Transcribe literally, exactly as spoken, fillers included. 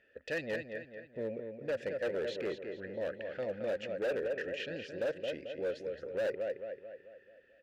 Tanya, whom nothing ever escaped, remarked how much redder Trushin's left cheek was than her right.